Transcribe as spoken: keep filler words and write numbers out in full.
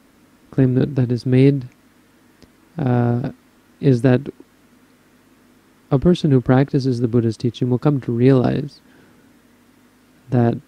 claim that, that is made uh, is that a person who practices the Buddha's teaching will come to realize that